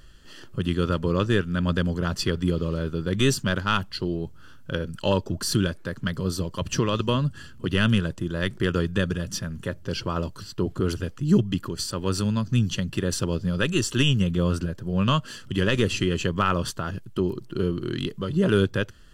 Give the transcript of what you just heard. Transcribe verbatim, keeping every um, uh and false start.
hogy igazából azért nem a demokrácia diadala ez az egész, mert hátsó alkuk születtek meg azzal kapcsolatban, hogy elméletileg például egy Debrecen kettes választókörzeti jobbikos szavazónak nincsen kire szavazni. Az egész lényege az lett volna, hogy a legesélyesebb választó vagy jelöltet